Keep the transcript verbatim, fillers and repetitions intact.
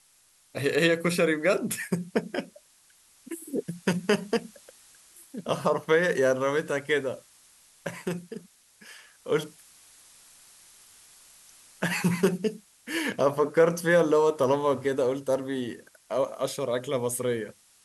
هي هي كشري بجد. حرفيا يعني رميتها كده. قلت. انا فكرت فيها اللي هو طالما كده قلت ارمي أ- اشهر اكله مصريه.